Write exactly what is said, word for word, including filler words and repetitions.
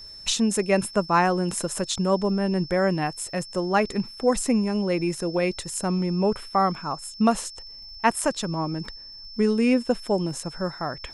Actions against the violence of such noblemen and baronets as delight in forcing young ladies away to some remote farmhouse must, at such a moment, relieve the fullness of her heart.